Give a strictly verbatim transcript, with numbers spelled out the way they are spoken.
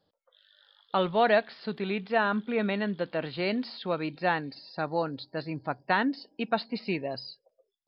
El bòrax s'utilitza àmpliament en detergents, suavitzants, sabons, desinfectants i pesticides.